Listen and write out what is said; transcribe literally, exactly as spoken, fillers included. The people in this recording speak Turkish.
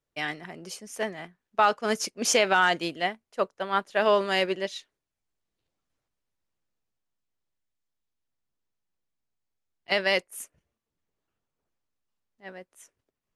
Yani hani düşünsene. Balkona çıkmış ev haliyle. Çok da matrah olmayabilir. Evet. Evet.